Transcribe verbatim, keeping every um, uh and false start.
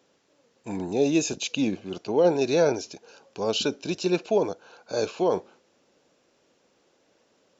У меня есть очки виртуальной реальности, планшет, три телефона, айфон